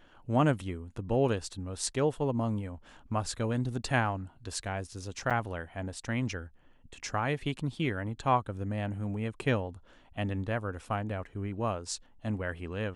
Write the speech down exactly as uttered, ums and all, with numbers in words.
One of you, the boldest and most skillful among you, must go into the town, disguised as a traveler and a stranger, to try if he can hear any talk of the man whom we have killed, and endeavor to find out who he was, and where he lived.